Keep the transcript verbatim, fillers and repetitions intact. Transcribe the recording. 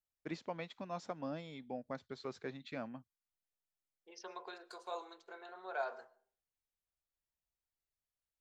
principalmente com nossa mãe e, bom, com as pessoas que a gente ama. Isso é uma coisa que eu falo muito pra minha namorada.